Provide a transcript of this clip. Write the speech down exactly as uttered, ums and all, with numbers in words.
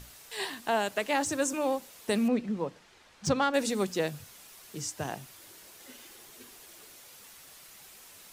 Tak já si vezmu ten můj úvod. Co máme v životě? Jisté.